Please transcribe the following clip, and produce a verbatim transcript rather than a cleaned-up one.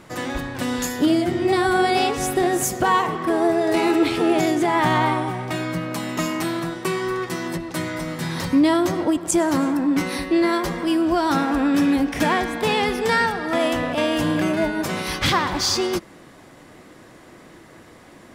You notice the sparkle in his eye. No, we don't, no, we won't, 'cause there's no way. Ha, she